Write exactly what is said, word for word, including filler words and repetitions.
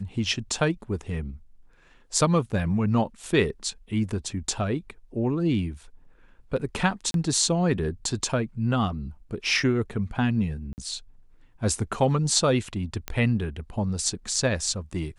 he should take with him. Some of them were not fit either to take or leave, but the captain decided to take none but sure companions, as the common safety depended upon the success of the